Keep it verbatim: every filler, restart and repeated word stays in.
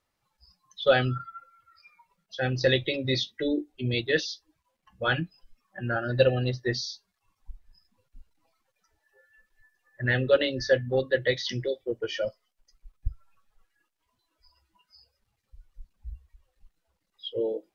So I'm so I'm selecting these two images, one and another one is this, and I'm going to insert both the text into Photoshop. So